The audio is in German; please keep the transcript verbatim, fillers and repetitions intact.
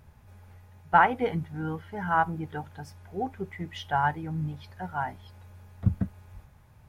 Beide Entwürfe haben jedoch das Prototyp-Stadium nicht erreicht.